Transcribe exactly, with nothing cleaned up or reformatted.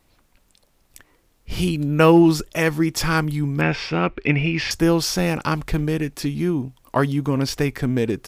He knows every time you mess up, and he's still saying, I'm committed to you. Are you going to stay committed